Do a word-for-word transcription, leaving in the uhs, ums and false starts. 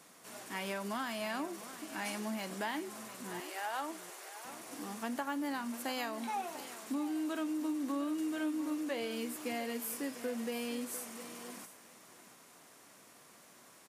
Ayaw mo? Ayaw? Ayaw mo headband? Ayaw? Oh, kanta ka na lang. Sayaw. Boom, boom, boom, boom, boom, boom, bass. Got a super bass.